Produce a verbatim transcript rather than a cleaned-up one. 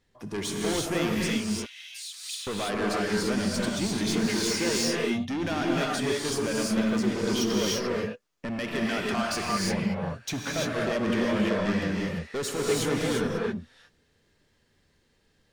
that there's four things providers of these venoms to gene researchers say, do not mix with this venom because it will destroy it and make it not toxic anymore to cut the damage you're already doing. Those four things are important.